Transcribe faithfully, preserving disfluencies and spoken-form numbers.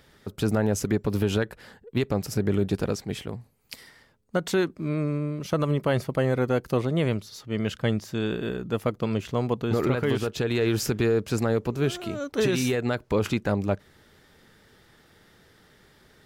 od przyznania sobie podwyżek. Wie pan, co sobie ludzie teraz myślą? Znaczy, mm, szanowni państwo, panie redaktorze, nie wiem, co sobie mieszkańcy de facto myślą, bo to jest no, trochę ledwo już... zaczęli, a już sobie przyznają podwyżki. No, Czyli jest... jednak poszli tam dla...